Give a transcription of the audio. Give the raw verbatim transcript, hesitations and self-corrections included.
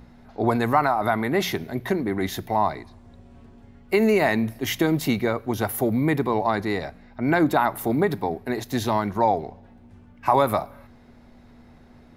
or when they ran out of ammunition and couldn't be resupplied. In the end, the Sturmtiger was a formidable idea, and no doubt formidable in its designed role. However,